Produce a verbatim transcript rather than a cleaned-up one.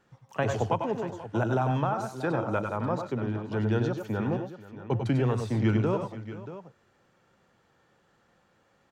Ah, ils ne se rendent pas compte. La, la masse, tu sais, la, la, la masse, comme j'aime bien dire, finalement, obtenir un single d'or,